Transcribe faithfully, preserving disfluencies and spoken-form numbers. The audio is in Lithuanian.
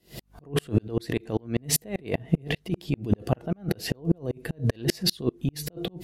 Rusų vidaus reikalų ministerija ir tikybų departamentas ilgą laiką delsė su įstatų